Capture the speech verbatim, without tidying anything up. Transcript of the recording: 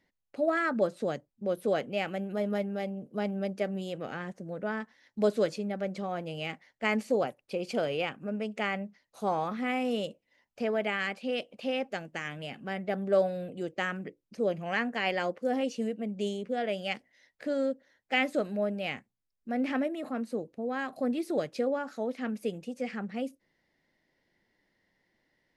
เพราะว่าบทสวดบทสวดเนี่ยมันมันมันมันมันมันจะมีแบบอ่าสมมุติว่าบทสวดชินบัญชรอย่างเงี้ยการสวดเฉยๆอ่ะมันเป็นการขอให้เทวดาเทพเทพต่างๆเนี่ยมันดำรงอยู่ตามส่วนของร่างกายเราเพื่อให้ชีวิตมันดีเพื่ออะไรเงี้ยคือการสวดมนต์เนี่ยมันทำให้มีความสุขเพราะว่าคนที่สวดเชื่อว่าเขาทำสิ่งที่จะทำให้